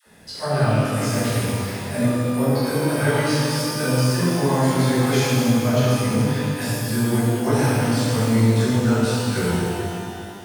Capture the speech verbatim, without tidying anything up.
It's Parliament, exactly. And what a, a very s- uh, simple answer to your question on budgeting has to do with what happens when we do not do it.